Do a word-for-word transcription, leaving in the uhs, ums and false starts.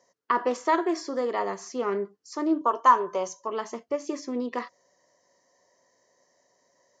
A pesar de su degradación, son importantes por las especies únicas